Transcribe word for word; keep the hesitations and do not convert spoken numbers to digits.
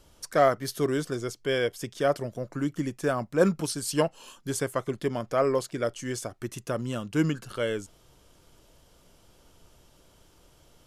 Oscar Pistorius, les experts psychiatres ont conclu qu'il était en pleine possession de ses facultés mentales lorsqu'il a tué sa petite amie en deux mille treize.